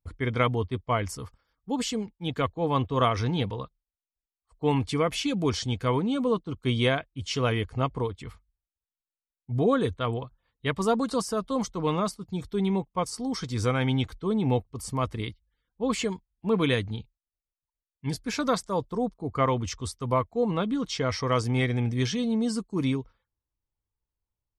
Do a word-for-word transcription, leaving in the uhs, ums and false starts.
перед работой пальцев. В общем, никакого антуража не было. В комнате вообще больше никого не было, только я и человек напротив. Более того, я позаботился о том, чтобы нас тут никто не мог подслушать, и за нами никто не мог подсмотреть. В общем, мы были одни. Не спеша достал трубку, коробочку с табаком, набил чашу размеренными движениями и закурил,